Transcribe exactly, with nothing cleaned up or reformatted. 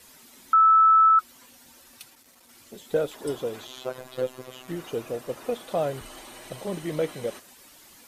This test is a second test with a skew sigil, but this time I'm going to be making a